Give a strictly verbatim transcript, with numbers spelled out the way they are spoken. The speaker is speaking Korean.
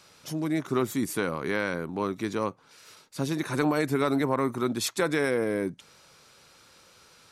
충분히 그럴 수 있어요. 예, 뭐 이렇게 저 사실 가장 많이 들어가는 게 바로 그런 식자재